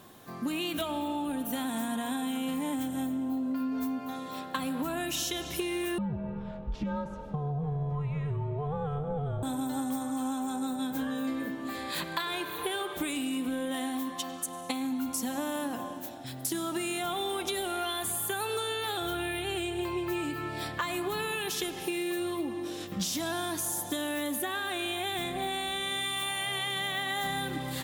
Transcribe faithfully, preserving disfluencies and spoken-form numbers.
with all that I am. I worship you just for who you are. I feel privileged to enter, to behold your awesome glory. I worship you just as I am.